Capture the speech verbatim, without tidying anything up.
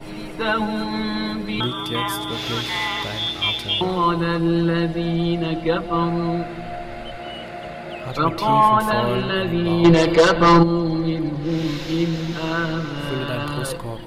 Liegt jetzt wirklich dein Atem. Atme tief und voll in den Bauch. Fülle deinen Brustkorb